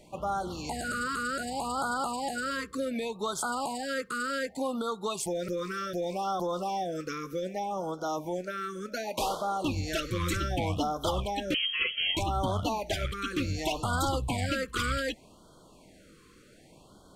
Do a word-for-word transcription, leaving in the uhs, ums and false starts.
balinha. Ai, como eu gosto, ai, ai, como eu gosto. Vou na, vou na, vou na onda, vou na onda, vou na onda da balinha. Vou na onda, vou na, na onda da balinha. Ai, ai, ai.